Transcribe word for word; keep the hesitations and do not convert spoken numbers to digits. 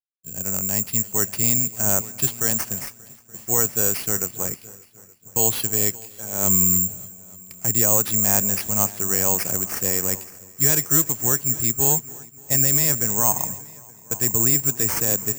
I don't know, nineteen fourteen, uh, just for instance, before the sort of like Bolshevik um, ideology madness went off the rails, I would say, like, you had a group of working people, and they may have been wrong, but they believed what they said, they